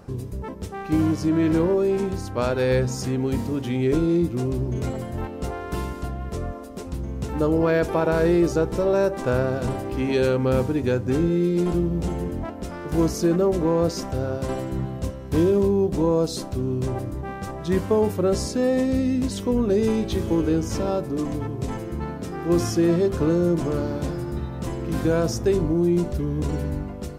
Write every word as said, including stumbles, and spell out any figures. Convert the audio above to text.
quinze milhões parece muito dinheiro. Não é para ex-atleta que ama brigadeiro. Você não gosta, eu gosto de pão francês com leite condensado. Você reclama que gastei muito